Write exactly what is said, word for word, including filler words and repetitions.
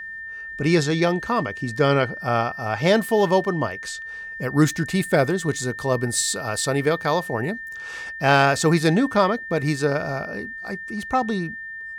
But he is a young comic. He's done a, a, a handful of open mics at Rooster T. Feathers, which is a club in uh, Sunnyvale, California. Uh, so he's a new comic, but he's a uh, I, he's probably